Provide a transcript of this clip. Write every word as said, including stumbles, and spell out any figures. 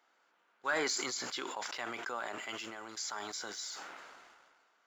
Where is Institute of Chemical and Engineering Sciences?